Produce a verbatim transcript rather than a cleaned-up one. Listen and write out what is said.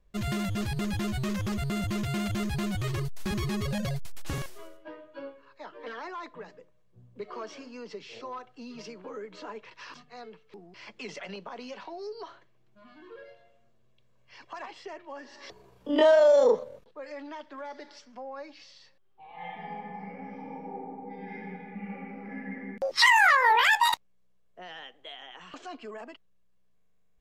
Yeah, and I like Rabbit because he uses short, easy words like, and is anybody at home? What I said was, no. But isn't that the rabbit's voice? Hello, Rabbit. Uh, uh, thank you, Rabbit.